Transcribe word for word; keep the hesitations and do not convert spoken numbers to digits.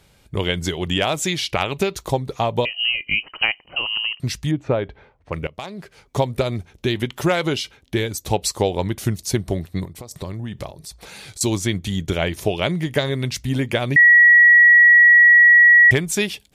Lorenzo Odiasi startet, kommt aber in Spielzeit. Von der Bank kommt dann David Kravish, der ist Topscorer mit fünfzehn Punkten und fast neun Rebounds. So sind die drei vorangegangenen Spiele gar nicht. Kennt sich